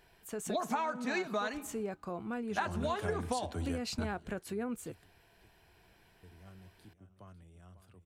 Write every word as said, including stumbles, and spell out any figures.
More power to you, buddy. Jako That's wonderful. Wyjaśnia pracujący.